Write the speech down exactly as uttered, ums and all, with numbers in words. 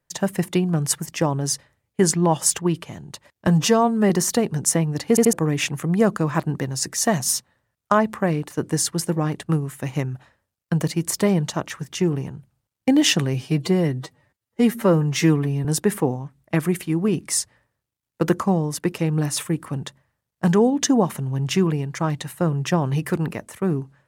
her fifteen months with John as his lost weekend, and John made a statement saying that his separation from Yoko hadn't been a success. I prayed that this was the right move for him, and that he'd stay in touch with Julian. Initially, he did. He phoned Julian as before, every few weeks, but the calls became less frequent, and all too often when Julian tried to phone John, he couldn't get through.